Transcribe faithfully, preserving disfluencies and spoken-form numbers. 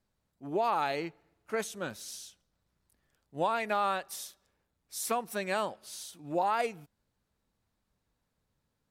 Why Christmas? Why not something else? Why